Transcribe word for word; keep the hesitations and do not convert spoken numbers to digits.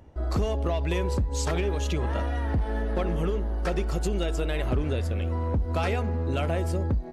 ख प्रॉब्लेम्स सगळे गोष्टी होतात, पण म्हणून कधी खचून जायचं नाही आणि हरून जायचं नाही, कायम लढायचं,